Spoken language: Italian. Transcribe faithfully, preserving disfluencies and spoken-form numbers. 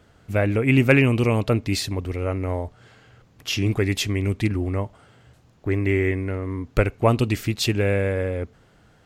livello. I livelli non durano tantissimo, dureranno cinque dieci minuti l'uno, quindi per quanto difficile